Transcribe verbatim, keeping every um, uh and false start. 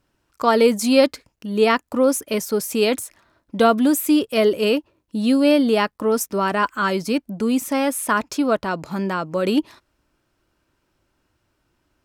collegiate lacrosse associates, डब्ल्युसिएलए, युए ल्याक्रोसद्वारा आयोजित दुई सय साट्ठीवटा भन्दा बढी